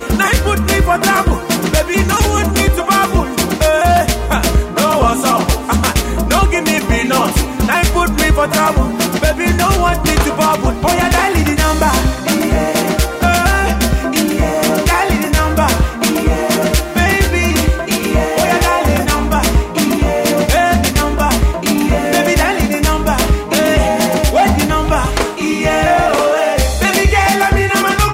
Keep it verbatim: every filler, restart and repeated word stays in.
Night put me for trouble. Baby, no one need to bubble. Hey, no what's up. No give me peanuts. Night put me for trouble. Baby, no one need to bubble. Oh yeah, dial the number. Yeah. Uh, yeah. Dial the number. Yeah. Baby. Yeah. Oh yeah, dial the number. Yeah. Hey, the number. Yeah. Baby, dial the number. Yeah. Wait the number. Yeah. Oh, hey. Baby girl, let me know my number.